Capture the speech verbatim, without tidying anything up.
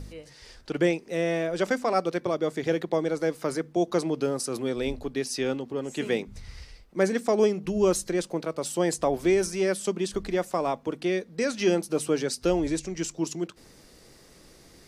Tudo bem. É, já foi falado até pelo Abel Ferreira que o Palmeiras deve fazer poucas mudanças no elenco desse ano para o ano Sim. que vem. Mas ele falou em duas, três contratações, talvez, e é sobre isso que eu queria falar, porque desde antes da sua gestão existe um discurso muito